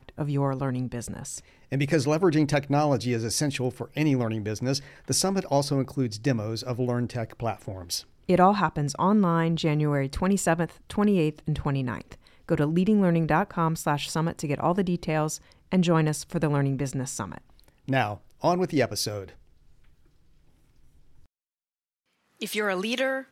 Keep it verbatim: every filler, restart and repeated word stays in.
of your learning business. And because leveraging technology is essential for any learning business, the summit also includes demos of LearnTech platforms. It all happens online January twenty-seventh, twenty-eighth, and twenty-ninth. Go to leadinglearning.com slash summit to get all the details and join us for the Learning Business Summit. Now, on with the episode. If you're a leader,